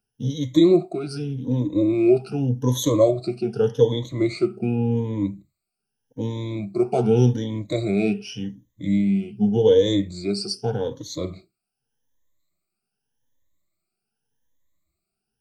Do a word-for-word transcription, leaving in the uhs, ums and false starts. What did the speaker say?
E, e tem uma coisa, um, um outro profissional que tem que entrar, que é alguém que mexa com, com propaganda em internet e Google Ads e essas paradas, sabe?